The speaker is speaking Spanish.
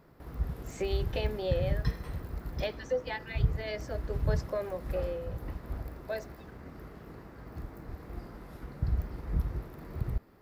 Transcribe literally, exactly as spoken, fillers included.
Sí, qué miedo. Entonces ya a raíz de eso tú pues como que, pues